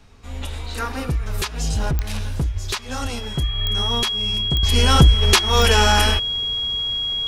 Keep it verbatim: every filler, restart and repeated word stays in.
Show me for the first time. She don't even know me. She don't even know that.